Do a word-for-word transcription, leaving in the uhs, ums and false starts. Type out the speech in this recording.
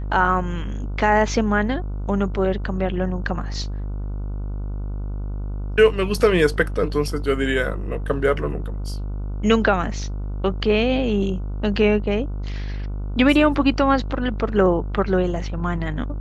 um, cada semana o no poder cambiarlo nunca más. Yo me gusta mi aspecto, entonces yo diría no cambiarlo nunca más. Nunca más. Ok, ok, ok. Yo me iría un poquito más por lo, por lo, por lo de la semana, ¿no?